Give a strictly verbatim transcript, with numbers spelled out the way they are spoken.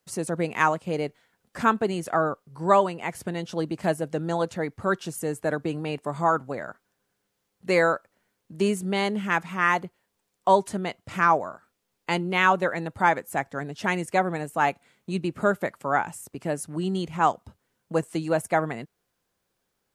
are being allocated. Companies are growing exponentially because of the military purchases that are being made for hardware. They're, these men have had ultimate power, and now they're in the private sector. And the Chinese government is like, you'd be perfect for us because we need help with the U S government.